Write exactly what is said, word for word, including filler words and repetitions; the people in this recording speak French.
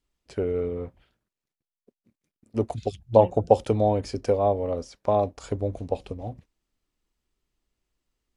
que le compor- dans le comportement, et cetera. Voilà, c'est pas un très bon comportement.